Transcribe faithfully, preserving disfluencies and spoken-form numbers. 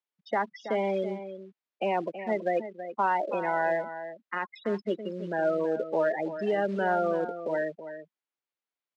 Jackson, and we're kind of like caught in our action taking mode or idea mode or